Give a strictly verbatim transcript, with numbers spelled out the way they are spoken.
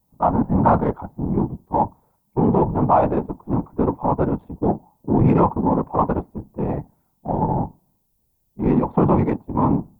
라는 생각을 가진 이후부터 좀 더 그냥 나에 대해서 그냥 그대로 받아들여지고, 오히려 그거를 받아들였을 때 어, 이게 역설적이겠지만